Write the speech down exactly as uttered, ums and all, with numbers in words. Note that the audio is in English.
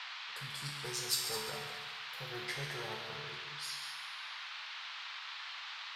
Complete business program. Cover treasure operators.